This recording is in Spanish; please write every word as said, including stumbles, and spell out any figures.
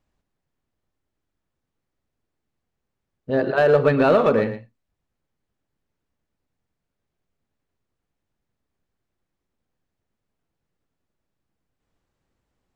Eh, La de los Vengadores.